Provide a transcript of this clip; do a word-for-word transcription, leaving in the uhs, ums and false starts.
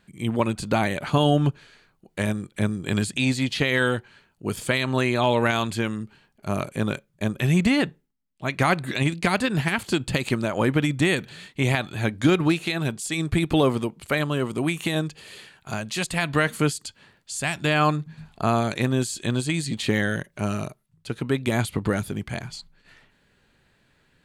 He wanted to die at home and, and in his easy chair with family all around him. Uh, in a, and, and he did. Like God, he, God didn't have to take him that way, but he did. He had, had a good weekend, had seen people over the family over the weekend, uh, just had breakfast, sat down uh, in his in his easy chair, uh, took a big gasp of breath, and he passed.